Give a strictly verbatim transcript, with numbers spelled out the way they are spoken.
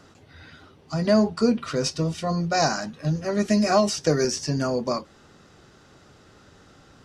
I know good crystal from bad, and everything else there is to know about